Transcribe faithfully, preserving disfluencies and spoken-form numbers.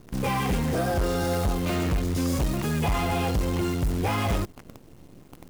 Daddy cool. Daddy, daddy.